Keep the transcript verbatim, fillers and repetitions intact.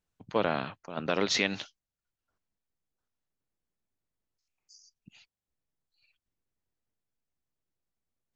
para, para andar al cien.